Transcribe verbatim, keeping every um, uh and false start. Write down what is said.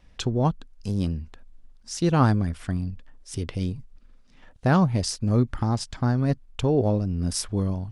To what end? Said I, my friend, said he, thou hast no pastime at all in this world.